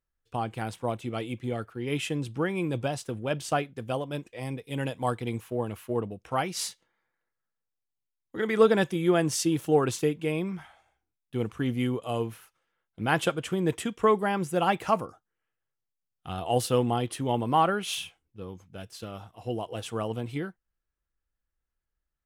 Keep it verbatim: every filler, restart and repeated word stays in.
Podcast brought to you by E P R Creations, bringing the best of website development and internet marketing for an affordable price. We're going to be looking at the U N C Florida State game, doing a preview of a matchup between the two programs that I cover. Uh, also, my two alma maters, though that's uh, a whole lot less relevant here.